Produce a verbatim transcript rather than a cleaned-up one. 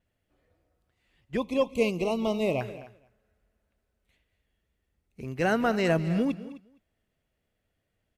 Yo creo que en gran manera, en gran manera, muy,